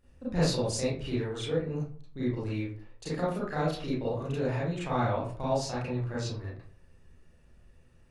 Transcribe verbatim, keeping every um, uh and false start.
The Epistle of Saint Peter was written, we believe, to comfort God's people under the heavy trial of Paul's second imprisonment.